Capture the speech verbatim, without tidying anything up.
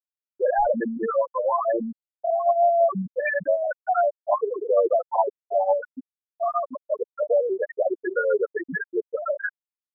get out of the year on the line. Um, and uh, I talked a little bit about college ball. Um, I was going to get the big news with uh,